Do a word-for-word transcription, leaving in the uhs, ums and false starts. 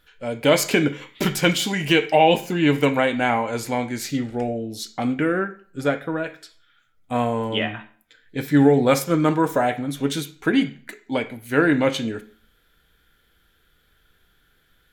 Uh, Gus can potentially get all three of them right now as long as he rolls under. Is that correct? Um, yeah. If you roll less than the number of fragments, which is pretty, like, very much in your